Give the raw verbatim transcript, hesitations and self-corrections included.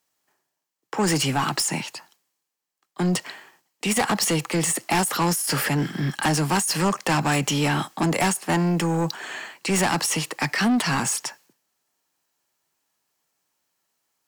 positive Absicht. Und diese Absicht gilt es erst rauszufinden. Also was wirkt da bei dir? Und erst wenn du diese Absicht erkannt hast,